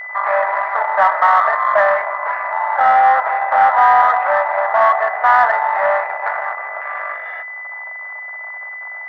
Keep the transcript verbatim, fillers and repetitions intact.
Miejscu tam mamy swej, chodzi po morze, nie mogę znaleźć jej.